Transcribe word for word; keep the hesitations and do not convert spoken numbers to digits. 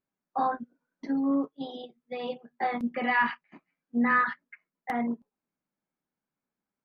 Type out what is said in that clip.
Ond dw i ddim yn grac nac yn.